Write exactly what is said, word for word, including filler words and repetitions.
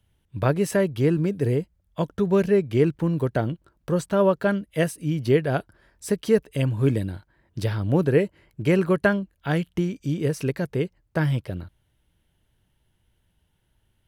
ᱵᱟᱨᱜᱮᱥᱟᱭ ᱜᱮᱞ ᱢᱤᱛ ᱨᱮ ᱚᱠᱴᱳᱵᱚᱨ ᱨᱮ ᱜᱮᱞ ᱯᱩᱱ ᱜᱚᱴᱟᱝ ᱯᱨᱚᱥᱛᱟᱵ ᱟᱠᱟᱱ ᱮᱥ ᱤ ᱡᱮᱰ ᱟᱜ ᱥᱟᱹᱠᱭᱟᱹᱛ ᱮᱢ ᱦᱩᱭ ᱞᱮᱱᱟ, ᱡᱟᱦᱟᱸ ᱢᱩᱫᱽᱨᱮ ᱜᱮᱞ ᱜᱚᱴᱟᱝ ᱟᱭ ᱴᱤ ᱤ ᱮᱥ ᱞᱮᱠᱟᱛᱮ ᱛᱟᱦᱮᱸ ᱠᱟᱱᱟ ᱾